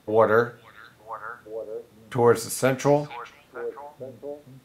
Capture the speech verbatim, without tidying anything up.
water towards the central